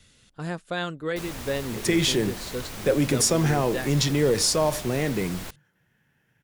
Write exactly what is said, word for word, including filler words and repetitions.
I have found great advantage that we can somehow engineer a soft landing